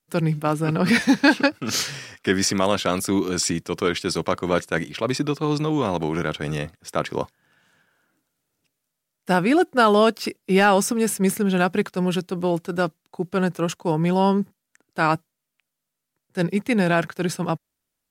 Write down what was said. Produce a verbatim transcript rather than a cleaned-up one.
bazénoch. Keby si mala šancu si toto ešte zopakovať, tak išla by si do toho znovu, alebo už radšej nie? Stačilo? Tá výletná loď, ja osobne si myslím, že napriek tomu, že to bol teda kúpené trošku omylom, tá, ten itinerár, ktorý som